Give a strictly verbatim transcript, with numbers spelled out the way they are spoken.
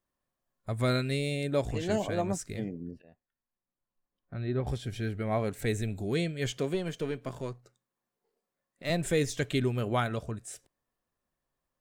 אבל אני לא חושב לא, שאני לא מסכים. מסכים. אני לא חושב שיש במרוול פייזים גרועים, יש טובים, יש טובים פחות. אין פייז שאתה כאילו אומר, וואי, אני לא יכול לצפות.